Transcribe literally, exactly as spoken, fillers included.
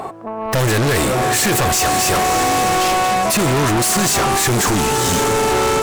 当人类释放想象，就犹如思想生出语义，